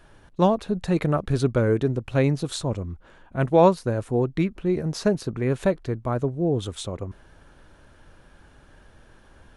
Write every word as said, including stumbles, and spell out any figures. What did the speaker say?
Lot had taken up his abode in the plains of Sodom, and was therefore deeply and sensibly affected by the wars of Sodom.